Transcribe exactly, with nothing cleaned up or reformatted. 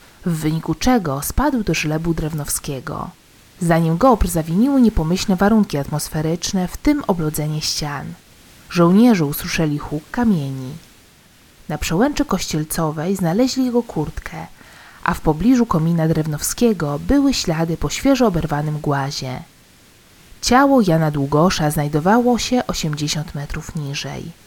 w wyniku czego spadł do żlebu Drewnowskiego. Zanim Gopr zawiniły niepomyślne warunki atmosferyczne, w tym oblodzenie ścian. Żołnierze usłyszeli huk kamieni. Na przełęczy Kościelcowej znaleźli jego kurtkę, a w pobliżu komina Drewnowskiego były ślady po świeżo oberwanym głazie. Ciało Jana Długosza znajdowało się osiemdziesiąt metrów niżej.